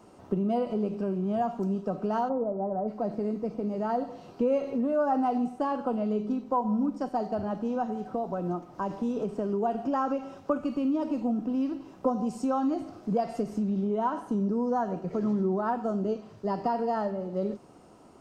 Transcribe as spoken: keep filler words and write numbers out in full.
Primer electrolinero Junito Clave, y le agradezco al gerente general que luego de analizar con el equipo muchas alternativas dijo, bueno, aquí es el lugar clave porque tenía que cumplir condiciones de accesibilidad, sin duda, de que fuera un lugar donde la carga de, del